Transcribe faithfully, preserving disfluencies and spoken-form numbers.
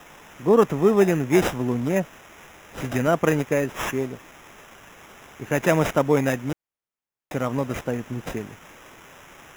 Город вывален весь в луне, седина проникает в щели. И хотя мы с тобой на дне, все равно достают метели.